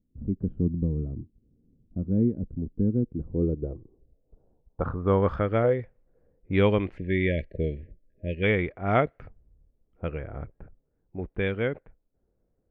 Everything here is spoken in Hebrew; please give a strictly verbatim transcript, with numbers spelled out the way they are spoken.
הכי קשות בעולם. הרי את מותרת לכל אדם. תחזור אחריי, יורם צבי יעקב. הרי את, הרי את, מותרת